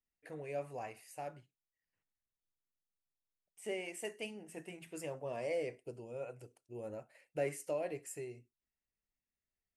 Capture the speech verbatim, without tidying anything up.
American Way of Life, sabe? Você você tem, você tem, tipo assim, alguma época do ano, do, do ano, ó, da história que você.